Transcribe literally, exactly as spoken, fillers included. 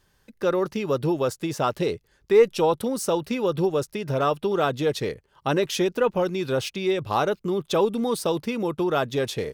એક કરોડથી વધુ વસ્તી સાથે, તે ચોથું સૌથી વધુ વસ્તી ધરાવતું રાજ્ય છે અને ક્ષેત્રફળની દૃષ્ટિએ ભારતનું ચૌદમું સૌથી મોટું રાજ્ય છે.